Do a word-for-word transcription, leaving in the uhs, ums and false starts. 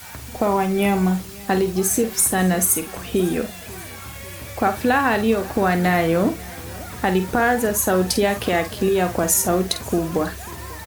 kwa wanyama, alijisifu sana siku hiyo. Kwa furaha aliyokuwa nayo, alipaza sauti yake akilia kwa sauti kubwa.